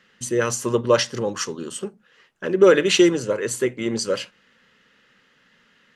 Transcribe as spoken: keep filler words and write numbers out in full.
kimseye hastalığı bulaştırmamış oluyorsun. Hani böyle bir şeyimiz var, esnekliğimiz var.